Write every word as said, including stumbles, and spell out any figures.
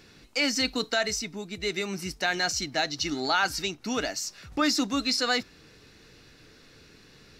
Executar esse bug devemos estar na cidade de Las Venturas, pois o bug só vai